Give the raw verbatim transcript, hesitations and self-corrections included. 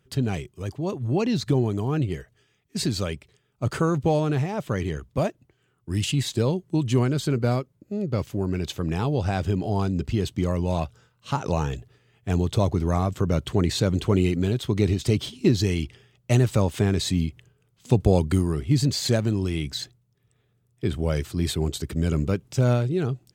tonight? Like, what what is going on here? This is like a curveball and a half right here. But Rishi Still will join us in about, about four minutes from now. We'll have him on the P S B R Law hotline, and we'll talk with Rob for about twenty-seven, twenty-eight minutes. We'll get his take. He is a N F L fantasy football guru. He's in seven leagues. His wife, Lisa, wants to commit him, but, uh, you know,